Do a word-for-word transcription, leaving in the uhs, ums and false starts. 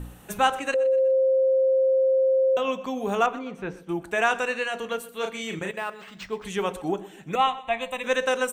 Zpátky tady velkou hlavní cestu, která tady jde na tohle takový mini náměstíčko křižovatku. No a takhle tady vede tahle